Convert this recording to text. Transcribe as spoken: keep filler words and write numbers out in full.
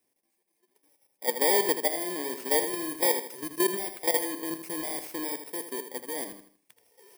Although the ban was later revoked, he did not play international cricket again.